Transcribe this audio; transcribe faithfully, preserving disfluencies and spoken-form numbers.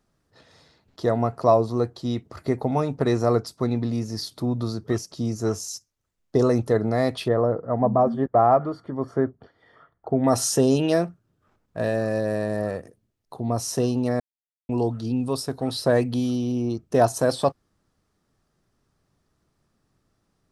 que é uma cláusula que, porque como a empresa ela disponibiliza estudos e pesquisas pela internet, ela é uma base de dados que você, com uma senha, é, com uma senha, um login, você consegue ter acesso a